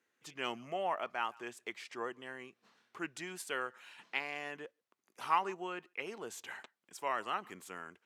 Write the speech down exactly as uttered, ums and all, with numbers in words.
to know more about this extraordinary producer and Hollywood A-lister, as far as I'm concerned.